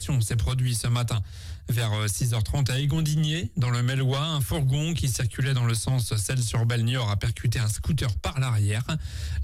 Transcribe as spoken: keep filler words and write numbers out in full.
s'est produit ce matin vers six heures trente à Égondigné, dans le Maine-et-Loire. Un fourgon qui circulait dans le sens Celles-sur-Belle-Niort a percuté un scooter par l'arrière.